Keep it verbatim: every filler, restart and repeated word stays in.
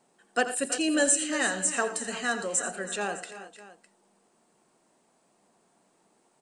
But Fatima's hands held to the handles of her jug.